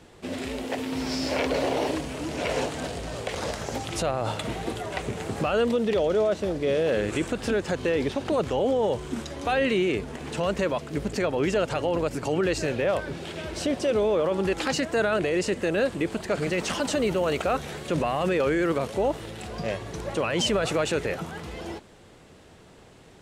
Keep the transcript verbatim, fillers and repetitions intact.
자, 많은 분들이 어려워하시는 게 리프트를 탈 때 이게 속도가 너무 빨리 저한테 막 리프트가 막 의자가 다가오는 것 같아서 겁을 내시는데요. 실제로 여러분들이 타실 때랑 내리실 때는 리프트가 굉장히 천천히 이동하니까 좀 마음의 여유를 갖고 예, 좀 안심하시고 하셔도 돼요.